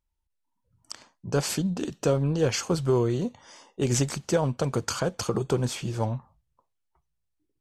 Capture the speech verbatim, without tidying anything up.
Dafydd est emmené à Shrewsbury et exécuté en tant que traître l'automne suivant.